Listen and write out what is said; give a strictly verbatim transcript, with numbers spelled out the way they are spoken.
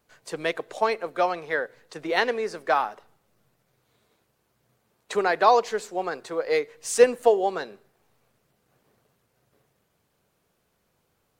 to make a point of going here to the enemies of God, to an idolatrous woman, to a sinful woman,